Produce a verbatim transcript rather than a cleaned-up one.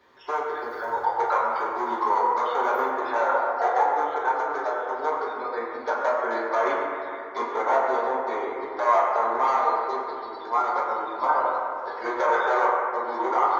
Yo que siempre tengo poca mucho el público, no solamente ya, o no solamente para el fútbol, sino de distintas partes del país, que rápidamente estaba calmado, siempre fin de semana, tras fin de semana, bueno, el cliente reserva muy buena.